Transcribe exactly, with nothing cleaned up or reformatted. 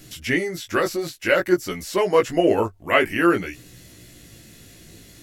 jeans, dresses, jackets, and so much more right here in the